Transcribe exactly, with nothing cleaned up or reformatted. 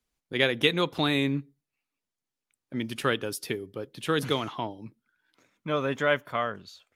They got to get into a plane. I mean, Detroit does too, but Detroit's going home. No, they drive cars.